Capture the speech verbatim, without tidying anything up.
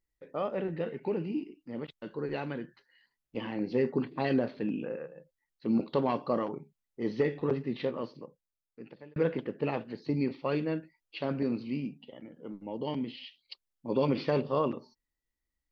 اه الرجال الكوره دي يا باشا، الكوره دي عملت يعني زي يكون حاله في ال- في المجتمع الكروي. ازاي الكوره دي تتشال اصلا؟ انت خلي بالك، انت بتلعب في السيمي فاينال تشامبيونز ليج، يعني الموضوع مش موضوع مش سهل خالص.